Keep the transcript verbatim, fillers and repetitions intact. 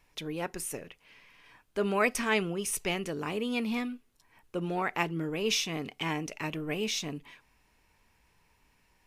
episode. The more time we spend delighting in him, the more admiration and adoration